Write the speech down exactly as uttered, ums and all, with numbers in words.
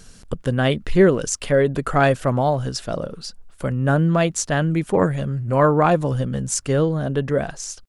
But the knight peerless carried the cry from all his fellows, for none might stand before him nor rival him in skill and address.